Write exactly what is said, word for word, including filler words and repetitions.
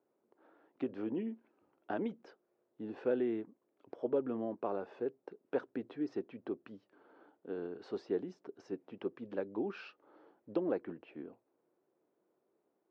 qui est devenu un mythe. Il fallait probablement par la fête perpétuer cette utopie euh, socialiste, cette utopie de la gauche dans la culture.